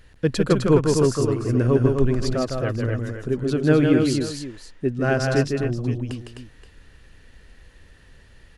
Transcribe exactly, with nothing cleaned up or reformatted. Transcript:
I took, I took a book locally in the hope of putting a stop to there, but it was of no use. It lasted a week.